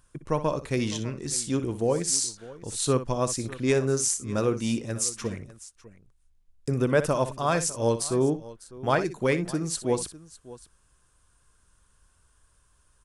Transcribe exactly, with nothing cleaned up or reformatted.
The proper occasion is suit a voice of surpassing clearness, melody and strength. In the matter of eyes also, my acquaintance was